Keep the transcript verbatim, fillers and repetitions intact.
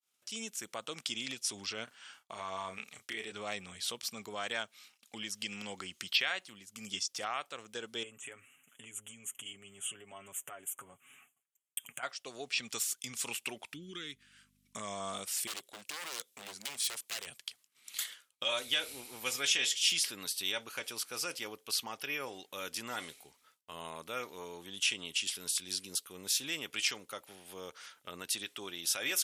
латиница, и потом кириллица уже э, перед войной. Собственно говоря, у Лезгин много и печати, у Лезгин есть театр в Дербенте, лезгинский имени Сулеймана Стальского. Так что, в общем-то, с инфраструктурой, э, в сфере культуры у Лезгин все в порядке. Я, возвращаясь к численности, я бы хотел сказать, я вот посмотрел э, динамику, э, да, увеличения численности лезгинского населения, причем как в, на территории Советского